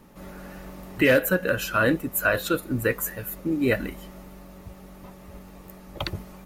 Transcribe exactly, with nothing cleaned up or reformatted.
Derzeit erscheint die Zeitschrift in sechs Heften jährlich.